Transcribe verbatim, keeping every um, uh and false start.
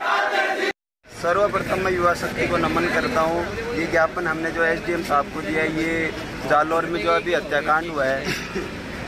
सर्वप्रथम मैं युवा शक्ति को नमन करता हूँ। ये ज्ञापन हमने जो एसडीएम साहब को दिया है, ये जालौर में जो अभी हत्याकांड हुआ है